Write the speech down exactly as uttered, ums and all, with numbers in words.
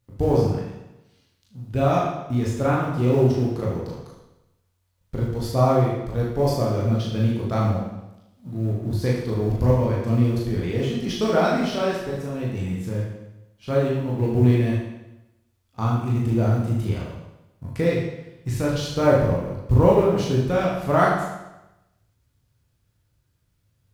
poznaje da je strano tijelo ušlo u krvotok. Pretpostavlja, znači da niko tamo u, u sektoru u probave to nije uspio riješiti. Što radi? Šalje specijalne jedinice, šalje imunoglobuline ili ti ga antitijelo. Okay? I sad šta je problem? Problem je što je ta frakt